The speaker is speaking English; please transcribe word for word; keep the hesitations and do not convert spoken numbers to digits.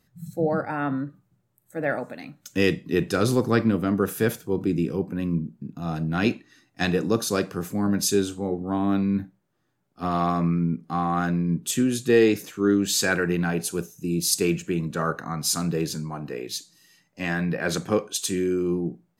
for um for their opening. It it does look like November fifth will be the opening uh, night, and it looks like performances will run um, on Tuesday through Saturday nights, with the stage being dark on Sundays and Mondays. And as opposed to